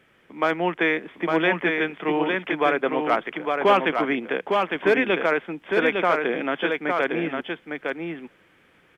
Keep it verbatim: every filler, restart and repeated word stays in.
mai multe stimulente pentru schimbare democratică. Cu alte cuvinte, țările care sunt selectate în acest mecanism